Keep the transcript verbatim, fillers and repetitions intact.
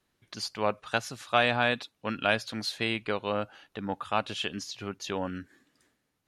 Gibt es dort Pressefreiheit und leistungsfähigere demokratische Institutionen?